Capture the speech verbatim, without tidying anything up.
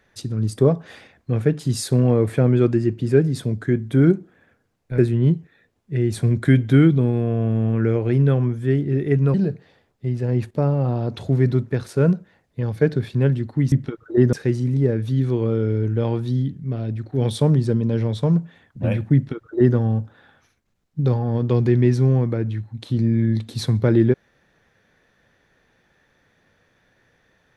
aussi dans l'histoire. Mais en fait, ils sont, euh, au fur et à mesure des épisodes, ils sont que deux aux États-Unis et ils sont que deux dans leur énorme, vi- énorme ville et ils n'arrivent pas à trouver d'autres personnes. Et en fait, au final, du coup, ils peuvent aller dans se résilier à vivre euh, leur vie, bah, du coup, ensemble, ils aménagent ensemble, mais du Ouais. coup, ils peuvent aller dans, dans, dans des maisons, euh, bah, du coup, qui, qui sont pas les leurs.